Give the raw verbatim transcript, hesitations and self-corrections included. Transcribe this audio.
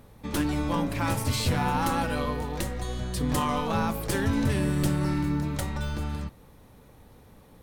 And you won't cast a shadow tomorrow afternoon.